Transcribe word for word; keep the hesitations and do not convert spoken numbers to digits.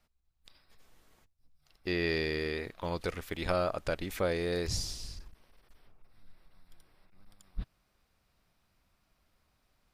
Eh, cuando te referís a, a tarifa es...